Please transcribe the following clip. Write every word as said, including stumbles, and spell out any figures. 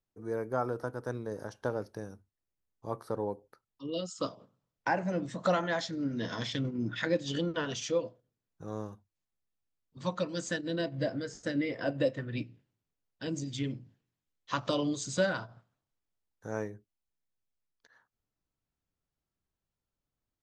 بيرجع لي طاقة تاني اشتغل تاني اكتر وقت. خلاص. عارف انا بفكر اعمل ايه عشان عشان حاجه تشغلني عن الشغل؟ اه. بفكر مثلا ان انا ابدا مثلا ايه ابدا تمرين، انزل جيم حتى لو نص ساعه. ايوه.